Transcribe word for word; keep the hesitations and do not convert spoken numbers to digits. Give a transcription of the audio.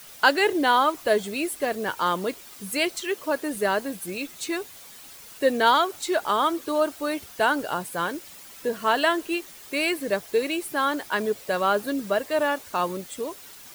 اگر ناو تجویز کرنہٕ آمٕتۍ زیچھرٕ کھۄتہٕ زیادٕ زیٖٹھ چھِ، تہٕ ناو چھِ عام طور پٲٹھۍ تنگ آسان، تہٕ حالانٛکہِ تیز رفتٲری سان امیُک توازن برقرار تھاوُن چھُ۔